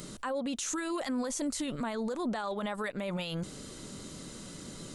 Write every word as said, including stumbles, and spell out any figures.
I will be true and listen to my little bell whenever it may ring.